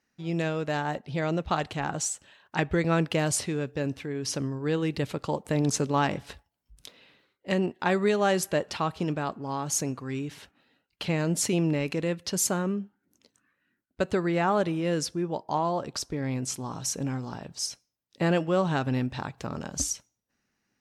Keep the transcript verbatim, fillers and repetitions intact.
You know that here on the podcast, I bring on guests who have been through some really difficult things in life. And I realize that talking about loss and grief can seem negative to some, but the reality is we will all experience loss in our lives, and it will have an impact on us.